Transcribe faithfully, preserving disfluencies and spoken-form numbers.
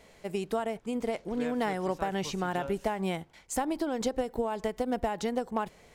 viitoare dintre Uniunea Europeană și Marea Britanie. Summitul începe cu alte teme pe agenda, cum ar